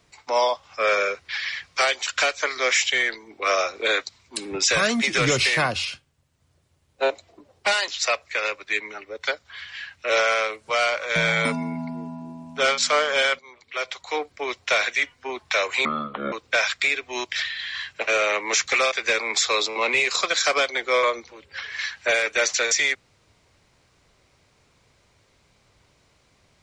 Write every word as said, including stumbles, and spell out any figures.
ما پنج قتل داشتیم و زخمی داشتیم. یا شش؟ پنج ثبت کرده بودیم البته. و در سای لطکوب بود، تهدید بود، توهین بود، تحقیر بود، مشکلات در سازمانی خود خبرنگاران بود، دسترسی